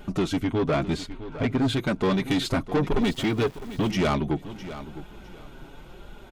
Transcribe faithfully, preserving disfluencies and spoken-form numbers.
tantas dificuldades, a Igreja Católica está comprometida no diálogo.